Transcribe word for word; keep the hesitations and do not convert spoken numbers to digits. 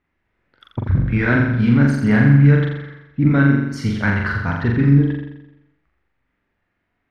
Ob Björn jemals lernen wird, wie man sich eine Krawatte bindet?